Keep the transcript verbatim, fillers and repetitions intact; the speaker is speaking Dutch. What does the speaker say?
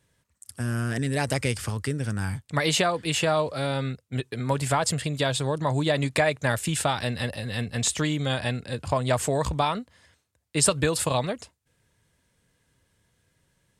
Uh, en inderdaad, daar keken vooral kinderen naar. Maar is jouw is jou, um, motivatie misschien het juiste woord, maar hoe jij nu kijkt naar FIFA en, en, en, en streamen en uh, gewoon jouw vorige baan, is dat beeld veranderd?